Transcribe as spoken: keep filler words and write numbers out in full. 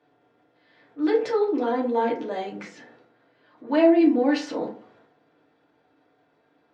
Little limelight legs, wary morsel,